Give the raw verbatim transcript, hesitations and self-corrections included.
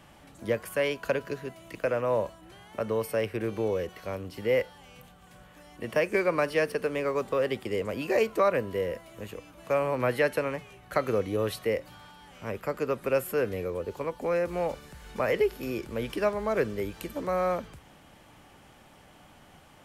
逆サイ軽く振ってからの、まあ、同サイフル防衛って感じで、で、対空がマジアチャとメガゴとエレキで、まあ、意外とあるんで、よいしょ。このマジアチャのね、角度を利用して、はい、角度プラスメガゴで、この公園も、まあ、エレキ、まあ、雪玉もあるんで、雪玉、